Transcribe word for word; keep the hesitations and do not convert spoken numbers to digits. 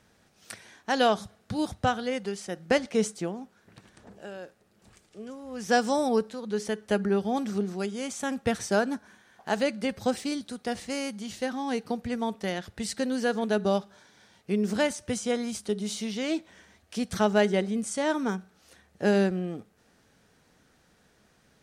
Alors, pour parler de cette belle question, euh, nous avons autour de cette table ronde, vous le voyez, cinq personnes avec des profils tout à fait différents et complémentaires, puisque nous avons d'abord une vraie spécialiste du sujet qui travaille à l'INSERM, euh,